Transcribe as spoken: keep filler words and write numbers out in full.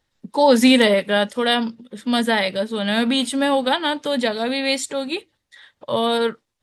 Cozi रहेगा थोड़ा, मजा आएगा सोने में। बीच में होगा ना तो जगह भी वेस्ट होगी, और